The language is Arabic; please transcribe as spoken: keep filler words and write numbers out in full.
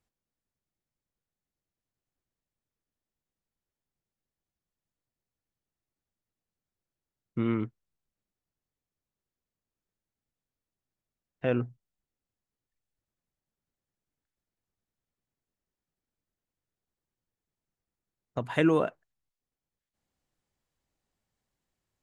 امم. حلو. طب حلو.